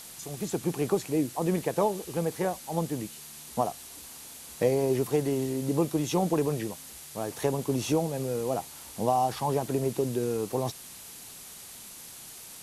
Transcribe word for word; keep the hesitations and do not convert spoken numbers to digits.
son fils le plus précoce qu'il a eu. En deux mille quatorze, je le mettrai en vente publique. Voilà. Et je ferai des, des bonnes conditions pour les bonnes juments. Voilà, très bonnes conditions, même, euh, voilà. On va changer un peu les méthodes de, pour l'instant.